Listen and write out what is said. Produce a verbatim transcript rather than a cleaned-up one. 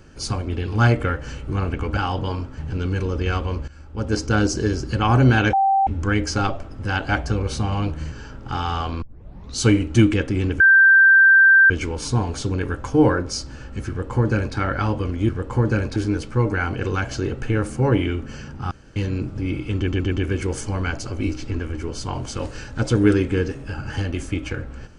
song you didn't like, or you wanted to go album in the middle of the album. What this does is it automatically breaks up that active song, um, so you do get the individual song. So when it records, if you record that entire album, you record that using this program, it'll actually appear for you uh, in the individual formats of each individual song. So that's a really good, uh, handy feature.